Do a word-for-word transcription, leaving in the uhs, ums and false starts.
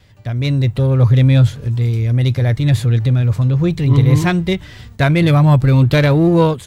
también de todos los gremios de América Latina sobre el tema de los fondos buitre, interesante. Uh-huh. También le vamos a preguntar a Hugo